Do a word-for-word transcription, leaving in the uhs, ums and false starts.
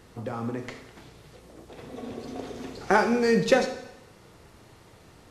Dominic. Um, just